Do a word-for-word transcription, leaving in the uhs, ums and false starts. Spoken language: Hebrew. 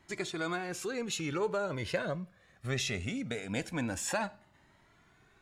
המוזיקה של המאה ה-עשרים שהיא לא באה משם, ושהיא באמת מנסה